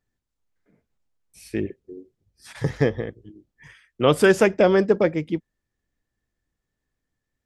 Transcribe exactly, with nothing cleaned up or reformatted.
Sí. No sé exactamente para qué equipo.